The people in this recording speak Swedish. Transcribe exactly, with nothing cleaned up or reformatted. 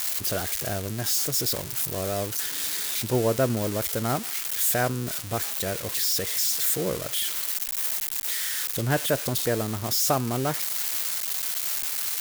kontrakt även nästa säsong, varav båda målvakterna, fem backar och sex forwards. De här tretton spelarna har sammanlagt